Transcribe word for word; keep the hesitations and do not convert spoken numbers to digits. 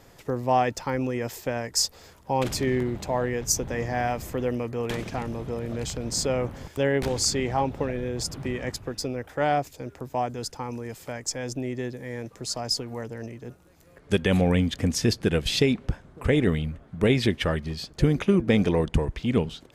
to provide timely effects onto targets that they have for their mobility and counter-mobility missions. So they're able to see how important it is to be experts in their craft and provide those timely effects as needed and precisely where they're needed. The demo range consisted of shape, cratering, brazier charges to include Bangalore torpedoes,